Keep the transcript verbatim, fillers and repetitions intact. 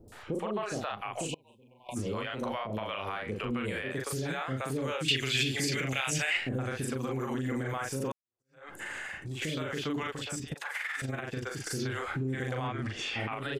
Fotbalista a osobnost Jankova Pavel Hájek doplňuje. Je to středa, nás to bude lepší, protože všichni musíme do práce a takže se potom budou hodit minimálně z toho. Když už tady vyšlo kvůli počasí, tak najděte si středu, kde to máme blíž. A teď